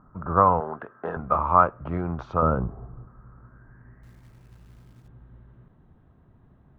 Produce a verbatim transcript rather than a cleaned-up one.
droned in the hot June sun.